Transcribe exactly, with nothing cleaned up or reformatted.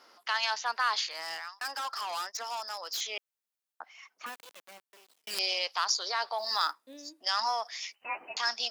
刚要上大学，然后刚高考完之后呢，我去餐厅里面去打暑假工嘛，嗯，然后餐厅